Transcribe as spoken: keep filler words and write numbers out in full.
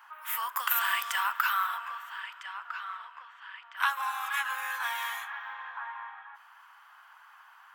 Vocalfy dot com. I won't ever let